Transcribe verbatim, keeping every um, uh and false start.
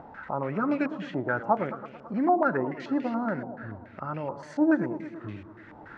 あの山口市が多分今まで一番、うん、あのすぐに、うん